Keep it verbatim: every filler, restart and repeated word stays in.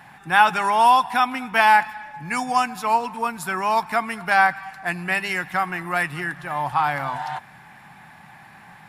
Now they're all coming back, new ones, old ones, they're all coming back, and many are coming right here to Ohio.